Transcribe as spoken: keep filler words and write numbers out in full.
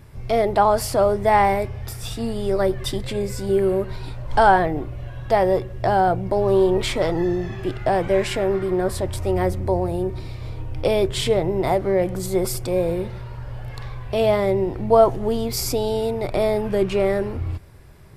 And also that he like teaches you uh, that uh, bullying shouldn't be, uh, there shouldn't be no such thing as bullying. It shouldn't ever existed. And what we've seen in the gym